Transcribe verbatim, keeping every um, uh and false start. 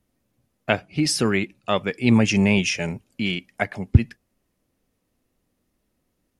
A History of the Imagination y A Complete